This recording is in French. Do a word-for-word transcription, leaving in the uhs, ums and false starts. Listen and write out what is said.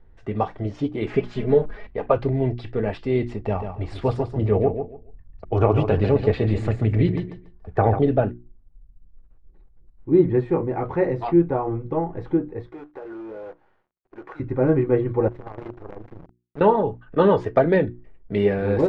des marques mythiques, et effectivement, il n'y a pas tout le monde qui peut l'acheter, et cetera. Mais soixante mille euros, aujourd'hui, tu as des gens qui achètent des cinq mille huit, quarante mille balles. Oui, bien sûr, mais après, est-ce que tu as en même temps, est-ce que est-ce que tu as le, euh, le prix n'était pas le même, j'imagine, pour la Ferrari, pour la... Non, non, non, c'est pas le même. Mais euh, ouais,